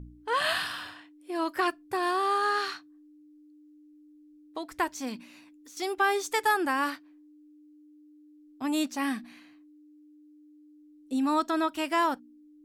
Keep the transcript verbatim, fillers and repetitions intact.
よかった。僕たち心配してたんだ。お兄ちゃん、妹の怪我を